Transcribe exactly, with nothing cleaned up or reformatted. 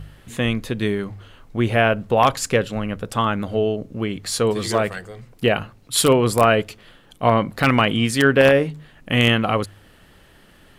thing to do. We had block scheduling at the time the whole week. So it Did was you go like, to Franklin? Yeah. So it was like um, kind of my easier day. And I was